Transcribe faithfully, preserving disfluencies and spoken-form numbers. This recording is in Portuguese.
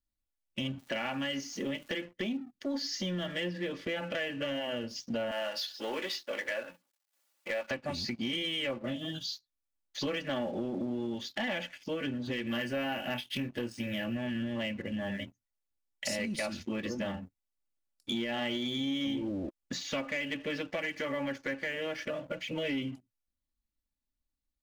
entrar, mas eu entrei bem por cima mesmo. Eu fui atrás das, das flores, tá ligado? Eu até consegui alguns... Flores não, os... É, acho que flores, não sei, mas a, as tintazinhas, eu não, não lembro o nome. É, sim, que sim, as flores dão. E aí... Uh. Só que aí depois eu parei de jogar o multiplayer e eu acho que eu não continuei.